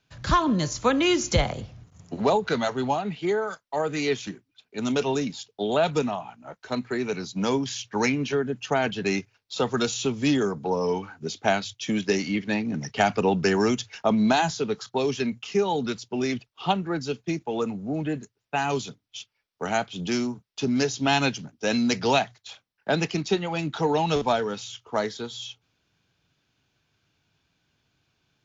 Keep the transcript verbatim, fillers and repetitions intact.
Columnist for Newsday. Welcome, everyone. Here are the issues. In the Middle East, Lebanon, a country that is no stranger to tragedy, suffered a severe blow this past Tuesday evening in the capital, Beirut. A massive explosion killed, it's believed, hundreds of people and wounded thousands, perhaps due to mismanagement and neglect. And the continuing coronavirus crisis.